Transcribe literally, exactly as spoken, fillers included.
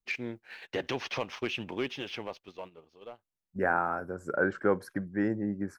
Der Duft von frischen Brötchen ist schon was Besonderes, oder? Ja, das, also ich glaube, es gibt weniges,